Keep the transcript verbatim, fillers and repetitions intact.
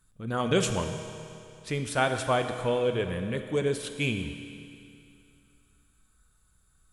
But now this one seems satisfied to call it an iniquitous scheme.